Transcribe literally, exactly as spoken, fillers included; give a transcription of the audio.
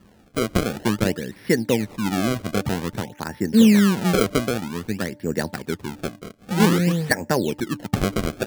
二分钟现在的限动系里面，很多朋友向我发现的，二分钟里面现在只有两百多天限动。因为我一想到我就一直